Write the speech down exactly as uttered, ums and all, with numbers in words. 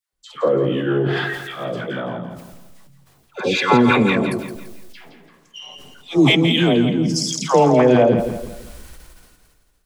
start of the year, uh, but now. Maybe, you know, strong way that